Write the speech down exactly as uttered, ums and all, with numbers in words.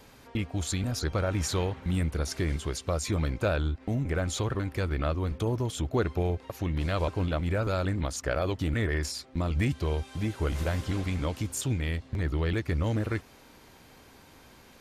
Y Kusina se paralizó, mientras que en su espacio mental, un gran zorro encadenado en todo su cuerpo, fulminaba con la mirada al enmascarado. ¿Quién eres, maldito?, dijo el gran Kyuubi no Kitsune, me duele que no me re...